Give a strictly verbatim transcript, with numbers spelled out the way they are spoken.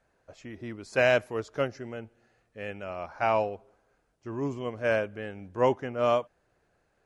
She, he was sad for his countrymen and uh, how Jerusalem had been broken up.